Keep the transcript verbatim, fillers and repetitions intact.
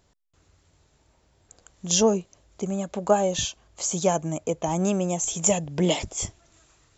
джой ты меня пугаешь всеядный это они меня съедят блядь